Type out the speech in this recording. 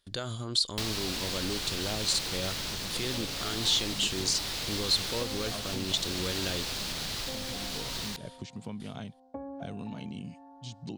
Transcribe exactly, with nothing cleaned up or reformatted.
Durham's own room overlooked a large square filled with ancient trees. It was both well furnished and well lighted. I pushed me from behind. I run my knee, just blew